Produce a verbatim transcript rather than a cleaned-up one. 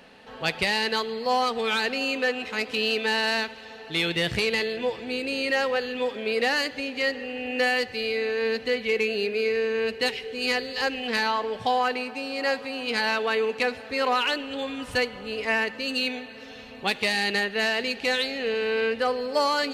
وكان الله عليما حكيما ليدخل المؤمنين والمؤمنات جنات تجري من تحتها الأنهار خالدين فيها ويكفر عنهم سيئاتهم وكان ذلك عند الله